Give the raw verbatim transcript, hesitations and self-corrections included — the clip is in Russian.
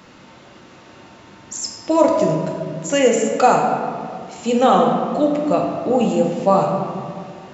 Спортинг ЦСКА. Финал Кубка УЕФА.